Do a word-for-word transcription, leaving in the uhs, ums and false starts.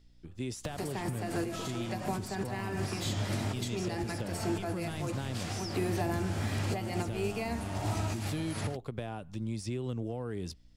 száz százalékos ide koncentrálunk, és, és mindent megteszünk azért, hogy, hogy győzelem legyen a vége. We do talk about the New Zealand Warriors